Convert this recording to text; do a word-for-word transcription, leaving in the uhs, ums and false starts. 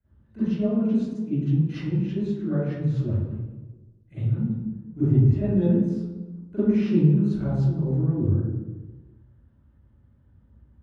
The geologist's agent changed its direction slightly, and within ten minutes, the machine was passing over Alert.